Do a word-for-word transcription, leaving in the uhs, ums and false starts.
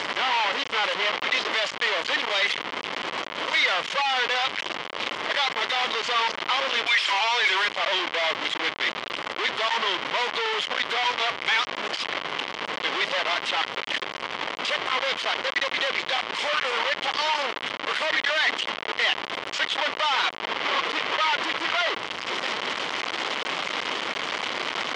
No, he's not a hit. We need the best fields. Anyway, we are fired up. I got my goggles on. I only wish for Ollie the Ripper old dog was with me. We've gone on moguls. We've gone up mountains. And we've had hot chocolate. Check my website, w w w dot corridor rent to own. Recovery Direct at six one five, five two two eight.